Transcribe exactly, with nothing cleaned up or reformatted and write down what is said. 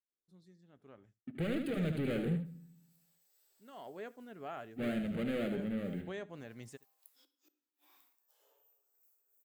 Son ciencias naturales. Pone todas naturales. No, voy a poner varios. Bueno, pone varios, pone varios. Voy a poner mis...